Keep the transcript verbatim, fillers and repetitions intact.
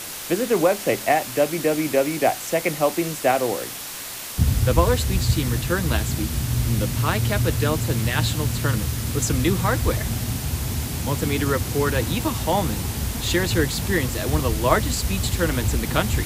Visit their website at w w w dot second helpings dot org. The Baller Speech team returned last week from the Pi Kappa Delta National Tournament with some new hardware. Multimedia reporter Eva Hallman shares her experience at one of the largest speech tournaments in the country.